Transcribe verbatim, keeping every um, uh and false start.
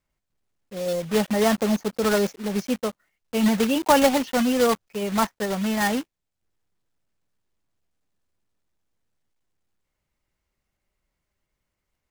eh, Dios mediante en un futuro lo, lo visito. En Medellín, ¿cuál es el sonido que más predomina ahí?